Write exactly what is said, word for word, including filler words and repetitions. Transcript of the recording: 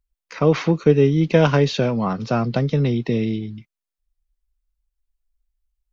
舅父佢哋依家喺上環站等緊你哋